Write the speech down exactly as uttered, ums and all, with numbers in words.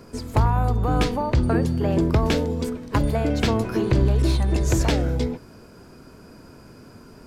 Far above all earthly goals, I pledge for creation's soul.